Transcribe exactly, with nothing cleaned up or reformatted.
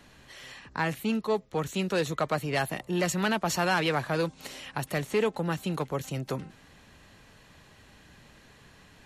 al cinco por ciento de su capacidad. La semana pasada había bajado hasta el cero coma cinco por ciento.